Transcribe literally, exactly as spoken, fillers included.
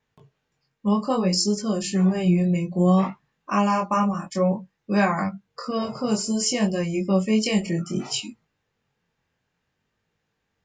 罗克韦斯特是位于美国阿拉巴马州威尔科克斯县的一个非建制地区。